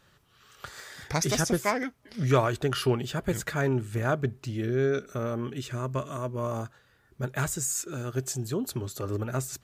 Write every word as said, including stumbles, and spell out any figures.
Passt das ich zur jetzt, Frage? Ja, ich denke schon. Ich habe jetzt ja. keinen Werbedeal. Ähm, ich habe aber mein erstes äh, Rezensionsmuster, also mein erstes